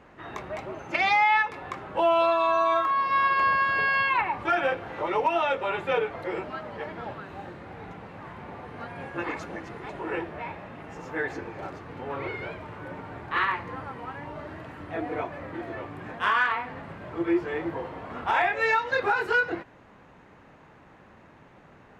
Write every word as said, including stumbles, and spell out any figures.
Ten. Four. Said it. Don't know why, but I said it. Let me explain to you. This is a very simple concept. I am the go. I will be saying more. I am the only person